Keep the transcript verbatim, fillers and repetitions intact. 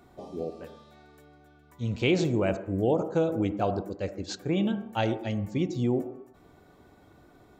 of WordPress. In case you have to work without the protective screen, I invite you